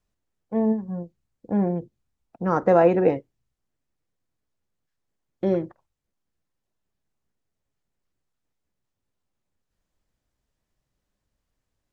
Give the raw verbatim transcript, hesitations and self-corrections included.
Ujú, mm. No, te va a ir bien. Mm,